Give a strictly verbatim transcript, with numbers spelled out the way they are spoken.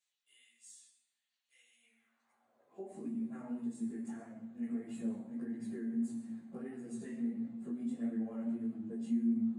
is a, hopefully not only just a good time and a great show and a great experience, but it is a statement from each and every one of you that you